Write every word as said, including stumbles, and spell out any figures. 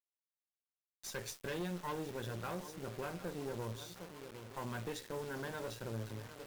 S'extreien olis vegetals de plantes i llavors, el mateix que una mena de cervesa.